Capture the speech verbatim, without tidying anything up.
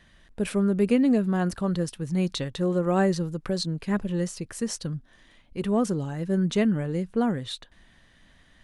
But from the beginning of man's contest with nature till the rise of the present capitalistic system, it was alive and generally flourished.